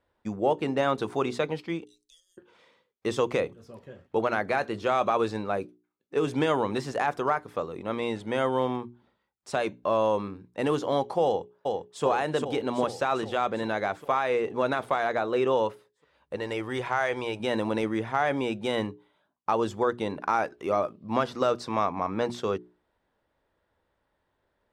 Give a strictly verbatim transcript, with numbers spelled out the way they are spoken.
You walking down to forty-second Street, it's okay. That's okay. But when I got the job, I was in like, it was mailroom. This is after Rockefeller. You know what I mean? It's mailroom type, um, and it was on call. So I ended up getting a more solid job, and then I got fired. Well, not fired, I got laid off. And then they rehired me again. And when they rehired me again, I was working. I uh, much love to my, my mentor.